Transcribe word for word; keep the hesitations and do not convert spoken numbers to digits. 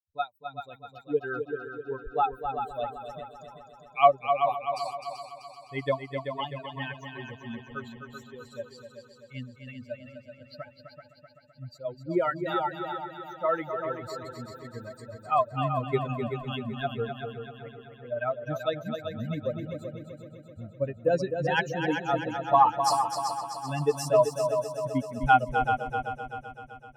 platforms like Twitter or platforms like out of they don't they don't line up naturally with the personal skill sets and things that attract. And so we are now starting to already systems to figure that out. And I know given give time and effort to figure that out, just like just like anybody does. But it doesn't naturally out of the box lend itself to be compatible.